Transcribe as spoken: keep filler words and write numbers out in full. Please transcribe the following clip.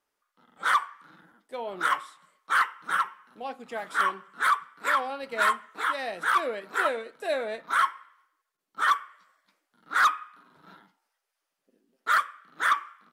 Go on, Ross. Michael Jackson. Go on again. Yes, do it, do it, do it.